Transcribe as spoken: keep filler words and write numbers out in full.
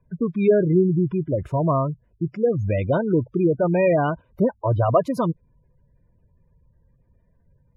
Pierre two Pierre रीण-दिवपी प्लॅटफॉर्मांक इतल्या वेगान लोकप्रियता मेळ्ळ्या तें अजापाचें सामकें.